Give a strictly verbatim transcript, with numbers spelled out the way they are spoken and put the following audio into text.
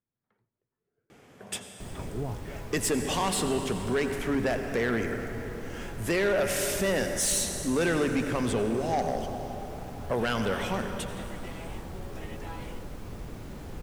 It's impossible to break through that barrier. Their offense literally becomes a wall around their heart.